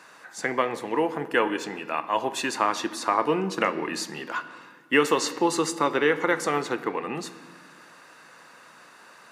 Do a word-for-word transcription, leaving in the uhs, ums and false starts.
생방송으로 함께하고 계십니다. 아홉 시 사십사 분 지나고 있습니다. 이어서 스포츠 스타들의 활약상을 살펴보는